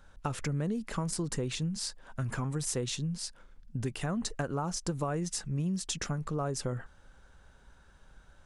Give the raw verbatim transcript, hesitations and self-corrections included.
After many consultations and conversations, the Count at last devised means to tranquilize her.